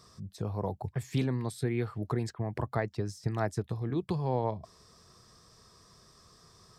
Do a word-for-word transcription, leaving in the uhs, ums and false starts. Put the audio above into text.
цього року. Фільм «Носоріг» в українському прокаті з сімнадцятого лютого.